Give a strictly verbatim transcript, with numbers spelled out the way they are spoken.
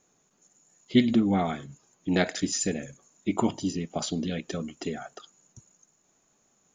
Hilde Warren, une actrice célèbre, est courtisée par son directeur du théâtre.